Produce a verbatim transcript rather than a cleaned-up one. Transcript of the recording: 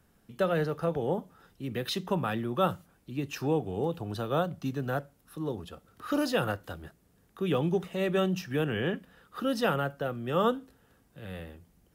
이따가 해석하고 이 멕시코 만류가 이게 주어고 동사가 did not flow죠. 흐르지 않았다면 그 영국 해변 주변을 흐르지 않았다면 에,